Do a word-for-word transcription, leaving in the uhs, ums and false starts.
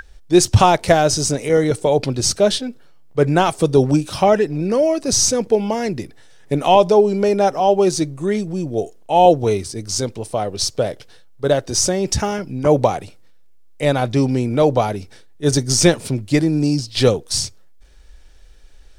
This podcast is an area for open discussion, but not for the weak-hearted nor the simple-minded. And although we may not always agree, we will always exemplify respect. But at the same time, nobody, and I do mean nobody, is exempt from getting these jokes.